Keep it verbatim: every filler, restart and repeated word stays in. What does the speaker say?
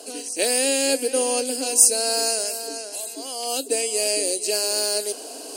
ابن الحسن آماده جنگ